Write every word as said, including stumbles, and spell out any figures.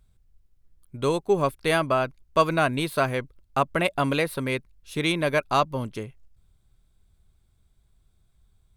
ਦੋ ਕੁ ਹਫ਼ਤਿਆਂ ਬਾਅਦ ਭਵਨਾਨੀ ਸਾਹਿਬ ਆਪਣੇ ਅਮਲੇ ਸਮੇਤ ਸ੍ਰੀ ਨਗਰ ਆ ਪਹੁੰਚੇ.